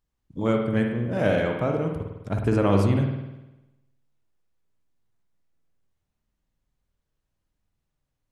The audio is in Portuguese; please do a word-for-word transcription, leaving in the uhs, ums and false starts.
Ou é o que vem com... É, é o padrão, pô. Artesanalzinho, né?